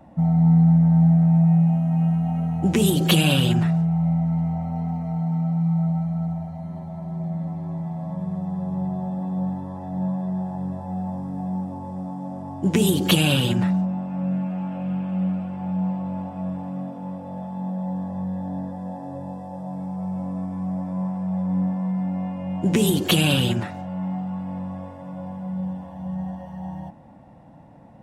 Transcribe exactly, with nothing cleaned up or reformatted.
Be game. Be game. Be game.